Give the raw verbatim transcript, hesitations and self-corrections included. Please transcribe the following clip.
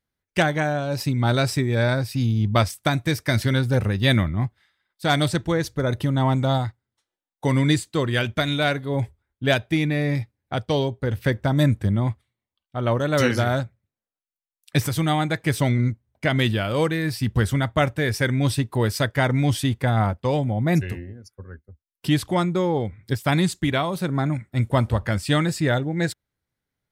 cagadas y malas ideas y bastantes canciones de relleno, ¿no? O sea, no se puede esperar que una banda con un historial tan largo le atine a todo perfectamente, ¿no? A la hora de la sí, verdad, sí. Esta es una banda que son camelladores y pues una parte de ser músico es sacar música a todo momento. Sí, es correcto. Aquí es cuando están inspirados, hermano, en cuanto a canciones y álbumes.